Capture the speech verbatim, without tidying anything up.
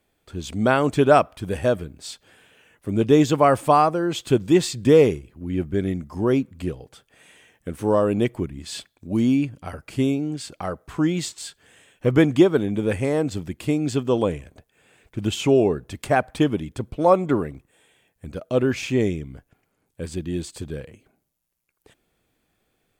has mounted up to the heavens. From the days of our fathers to this day we have been in great guilt. And for our iniquities, we, our kings, our priests, have been given into the hands of the kings of the land, to the sword, to captivity, to plundering, and to utter shame, as it is today.